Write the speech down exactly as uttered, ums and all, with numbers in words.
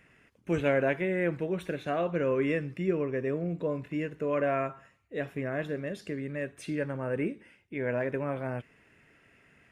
Pues la verdad que un poco estresado, pero bien, tío, porque tengo un concierto ahora eh, a finales de mes que viene Ed Sheeran a Madrid y la verdad que tengo unas ganas.